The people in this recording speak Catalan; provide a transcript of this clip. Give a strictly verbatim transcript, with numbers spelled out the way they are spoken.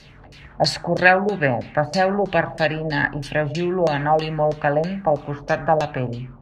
Escorreu-lo bé, passeu-lo per farina i fregiu-lo en oli molt calent pel costat de la pell.